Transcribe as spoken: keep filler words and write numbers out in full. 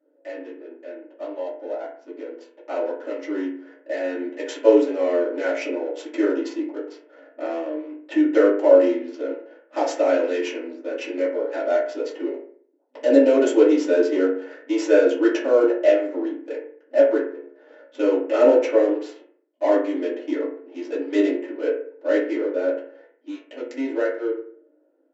and, and unlawful acts against our country and exposing our national security secrets um, to third parties and hostile nations that should never have access to it. And then notice what he says here. He says, return everything, everything. So Donald Trump's argument here, he's admitting to it right here, that he took these records,